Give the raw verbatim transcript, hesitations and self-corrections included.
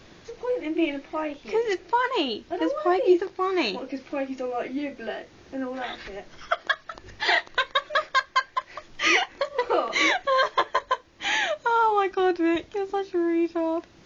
What's the point in being a pikey? Because it's funny. Because pikeys are funny. What, because pikeys don't like you, blood, and all that shit? What? Oh my god, Vic, you're such a retard.